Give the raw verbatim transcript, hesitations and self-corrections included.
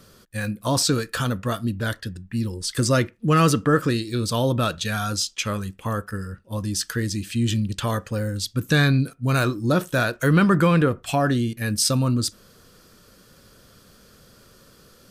And also it kind of brought me back to the Beatles. Cause like when I was at Berklee, it was all about jazz, Charlie Parker, all these crazy fusion guitar players. But then when I left that, I remember going to a party and someone was